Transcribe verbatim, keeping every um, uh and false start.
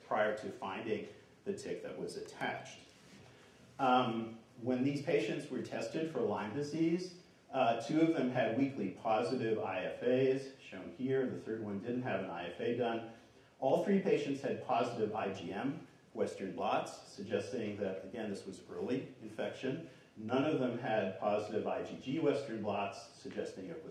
prior to finding the tick that was attached. Um, when these patients were tested for Lyme disease, uh, two of them had weekly positive I F As, shown here. The third one didn't have an I F A done. All three patients had positive I G M, Western blots, suggesting that, again, this was early infection. None of them had positive I G G Western blots, suggesting it was